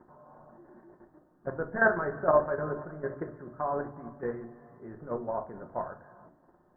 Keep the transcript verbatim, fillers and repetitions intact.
As a parent myself, I know that putting your kid through college these days is no walk in the park.